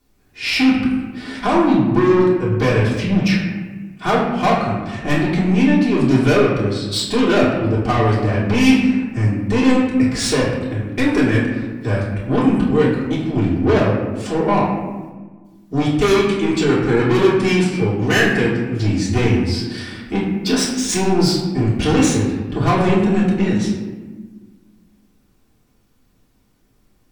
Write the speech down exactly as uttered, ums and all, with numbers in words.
should be, how we build a better future. How Hawken and the community of developers stood up with the powers that be and didn't accept an internet that wouldn't work equally well for all. We take interoperability for granted these days. It just seems implicit to how the internet is.